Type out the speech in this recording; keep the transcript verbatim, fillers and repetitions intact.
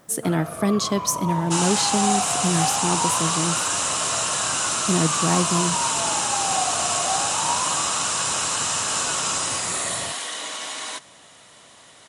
in our friendships, in our emotions, in our small decisions, in our driving.